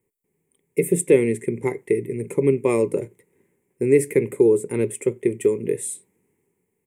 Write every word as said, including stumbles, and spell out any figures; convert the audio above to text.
If a stone is compacted in the common bile duct, then this can cause an obstructive jaundice.